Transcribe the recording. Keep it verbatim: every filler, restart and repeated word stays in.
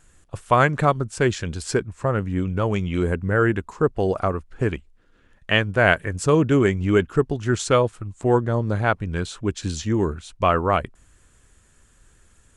A fine compensation to sit in front of you knowing you had married a cripple out of pity, and that, in so doing, you had crippled yourself and foregone the happiness which is yours by right.